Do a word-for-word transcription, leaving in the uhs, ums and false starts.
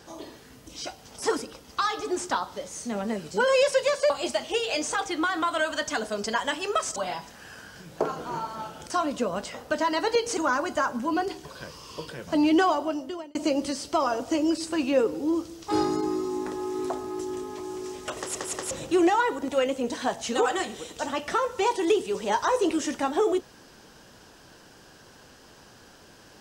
Shut. Susie, I didn't start this. No, I know you didn't. Well, you suggested is that he insulted my mother over the telephone tonight. Now, he must swear. Uh, sorry, George, but I never did see why with that woman. Okay, okay, Mum. And you know I wouldn't do anything to spoil things for you. You know I wouldn't do anything to hurt you. No, I know you wouldn't. But I can't bear to leave you here. I think you should come home with...